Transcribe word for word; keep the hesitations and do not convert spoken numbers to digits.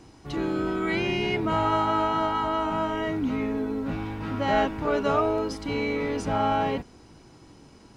To remind you that for those tears I